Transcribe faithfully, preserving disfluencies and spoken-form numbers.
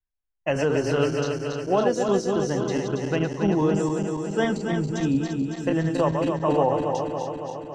As a result, Wallace was presented with Vancouver's Friends in Tea Philanthropy Award.